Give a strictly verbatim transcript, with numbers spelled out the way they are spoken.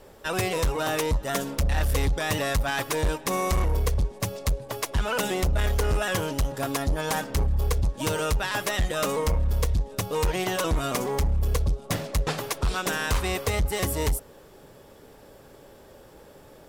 I will worry them. I feel bad if I go. I'm only back to run. Come on, no like Yoruba vendor. Oh, real low. I'm my baby, this is.